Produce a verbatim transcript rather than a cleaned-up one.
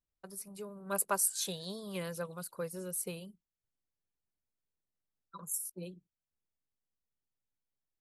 assim, de umas pastinhas, algumas coisas assim. Não sei.